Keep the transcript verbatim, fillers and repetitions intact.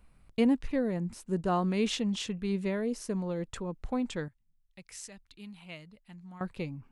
In appearance, the Dalmatian should be very similar to a pointer, except in head and marking.